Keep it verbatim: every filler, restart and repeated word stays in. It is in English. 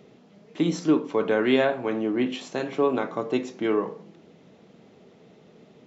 Please Look For Daria when YOU REACH Central Narcotics Bureau